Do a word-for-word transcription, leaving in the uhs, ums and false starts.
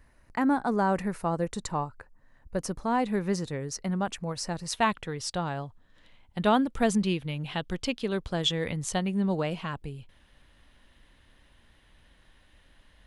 Emma allowed her father to talk, but supplied her visitors in a much more satisfactory style, and on the present evening had particular pleasure in sending them away happy.